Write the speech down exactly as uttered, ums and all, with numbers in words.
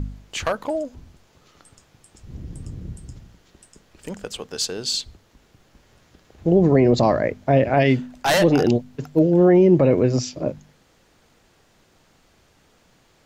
charcoal? I think that's what this is. Wolverine was alright. I, I, I wasn't I, in love with Wolverine, but it was... Uh,